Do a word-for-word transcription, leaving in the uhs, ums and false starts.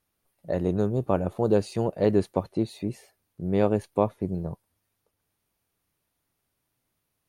Elle est nommée par la fondation Aide sportive suisse, meilleur espoir féminin.